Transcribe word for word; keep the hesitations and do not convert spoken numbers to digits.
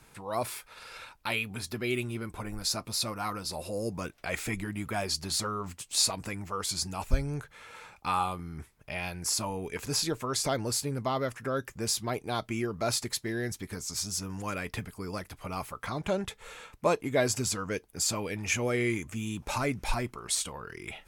rough. I was debating even putting this episode out as a whole, but I figured you guys deserved something versus nothing. Um, and so if this is your first time listening to Bob After Dark, this might not be your best experience because this isn't what I typically like to put out for content, but you guys deserve it. So enjoy the Pied Piper story.